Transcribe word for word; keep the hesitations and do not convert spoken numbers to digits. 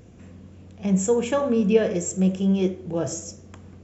and social media is making it worse